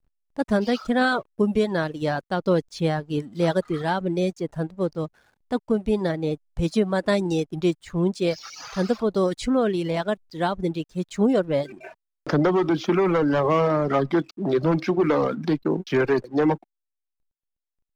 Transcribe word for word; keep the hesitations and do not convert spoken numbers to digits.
다 단다 키라 군비나리아 따도 지역이 레가디라브네 제 단도보도 딱 군비나네 배주마다니 딘데 중제 단도보도 출로리 레가디라브든지 개 중요해 단도보도 출로라 레가 라켓 니돈 주고라 데교 제레 냐마